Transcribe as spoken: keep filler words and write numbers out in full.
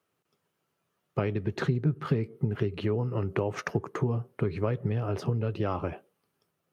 Beide Betriebe prägten Region und Dorfstruktur durch weit mehr als hundert Jahre.